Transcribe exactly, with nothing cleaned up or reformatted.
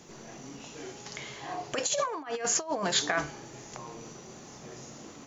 Почему мое солнышко?